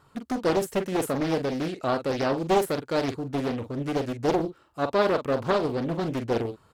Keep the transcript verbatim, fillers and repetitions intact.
ತುರ್ತು ಪರಿಸ್ಥಿತಿಯ ಸಮಯದಲ್ಲಿ ಆತ ಯಾವುದೇ ಸರ್ಕಾರಿ ಹುದ್ದೆಯನ್ನು ಹೊಂದಿರದಿದ್ದರೂ ಅಪಾರ ಪ್ರಭಾವವನ್ನು ಹೊಂದಿದ್ದರು.